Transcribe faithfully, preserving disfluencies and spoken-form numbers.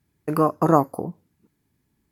roku.